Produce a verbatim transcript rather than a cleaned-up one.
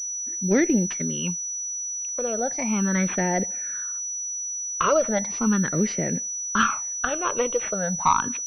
wording to me. But I looked at him and I said, I was meant to swim in the ocean. I'm not meant to swim in ponds.